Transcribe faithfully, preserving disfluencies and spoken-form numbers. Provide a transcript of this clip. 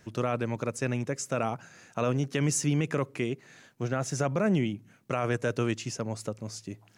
Kultura a demokracie není tak stará, ale oni těmi svými kroky možná si zabraňují právě této větší samostatnosti.